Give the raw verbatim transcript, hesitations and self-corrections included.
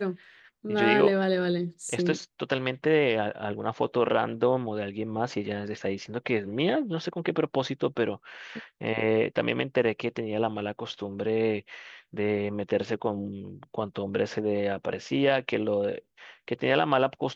Y yo Vale, digo, vale, vale. esto Sí. es totalmente de a- alguna foto random o de alguien más y ella está diciendo que es mía, no sé con qué propósito, pero eh, también me enteré que tenía la mala costumbre de meterse con cuanto hombre se le aparecía, que lo de- que tenía la mala costumbre